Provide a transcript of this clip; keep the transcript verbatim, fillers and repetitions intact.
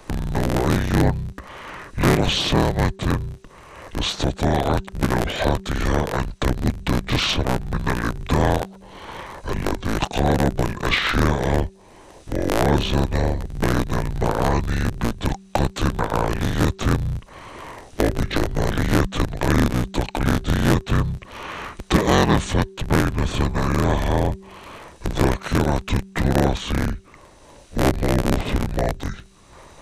نوعي لرسامة استطاعت بلوحاتها أن تمد جسرا من الإبداع الذي قارب الأشياء ووازن بين المعاني بدقة عالية وبجمالية غير تقليدية تآلفت بين ثناياها ذاكرة التراث وموروث الماضي.